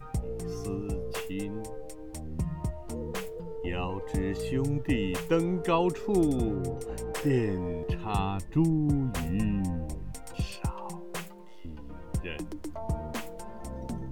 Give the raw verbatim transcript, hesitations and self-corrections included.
思亲。遥知兄弟登高处，电插茱萸少一人。